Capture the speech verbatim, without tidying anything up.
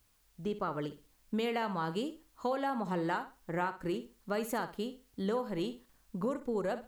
Deepavali Mela Maghi, Hola mohalla, Rakhri, Vaisakhi, Lohri, குர்பூரப்,